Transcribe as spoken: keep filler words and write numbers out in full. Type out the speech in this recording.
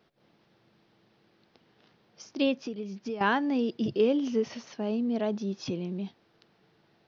Встретились Дианы и Эльзы со своими родителями.